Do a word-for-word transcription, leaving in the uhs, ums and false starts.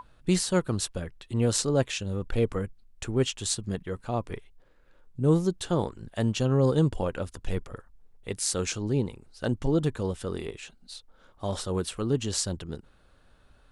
Be circumspect in your selection of a paper to which to submit your copy. Know the tone and general import of the paper, its social leanings and political affiliations, also its religious sentiment.